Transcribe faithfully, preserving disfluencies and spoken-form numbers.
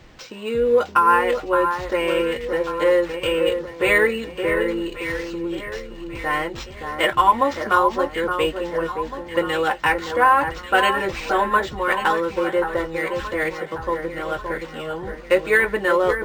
To you, I would say this is a very, very, very sweet scent. It almost smells like you're baking with vanilla extract, but it is so much more elevated than your stereotypical vanilla perfume. If you're a vanilla